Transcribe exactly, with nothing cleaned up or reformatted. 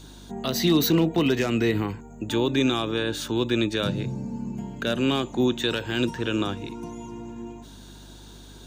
ਅਸੀਂ ਉਸ ਨੂੰ ਭੁੱਲ ਜਾਂਦੇ ਹਾਂ ਜੋ ਦਿਨ ਆਵੇ ਸੋ ਦਿਨ ਜਾਹੇ, ਕਰਨਾ ਕੂਚ ਰਹਿਣ ਥਿਰ ਨਾਹੀ।